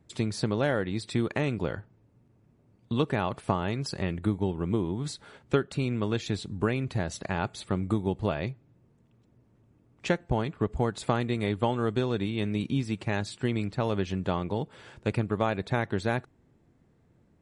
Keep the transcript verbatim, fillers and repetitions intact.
interesting similarities to Angler. Lookout finds and Google removes thirteen malicious brain test apps from Google Play. Checkpoint reports finding a vulnerability in the EasyCast streaming television dongle that can provide attackers access